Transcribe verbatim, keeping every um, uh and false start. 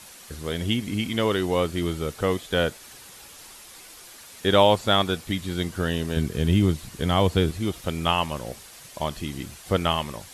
And he, he, you know what he was? He was a coach that it all sounded peaches and cream, and, and he was, and I will say this, he was phenomenal on T V, phenomenal.